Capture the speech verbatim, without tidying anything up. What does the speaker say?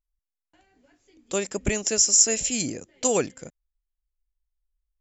только принцесса софия только